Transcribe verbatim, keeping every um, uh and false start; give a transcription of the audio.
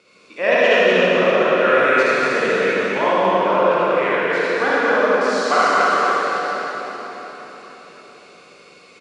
The edge of the umbrella variates considerably with long velvet hairs, rather like a spider's.